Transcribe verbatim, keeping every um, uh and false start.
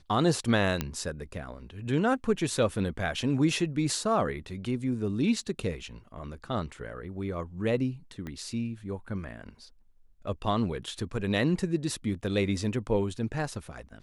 "Honest man," said the calender, "do not put yourself in a passion. We should be sorry to give you the least occasion. On the contrary, we are ready to receive your commands." Upon which, to put an end to the dispute, the ladies interposed and pacified them.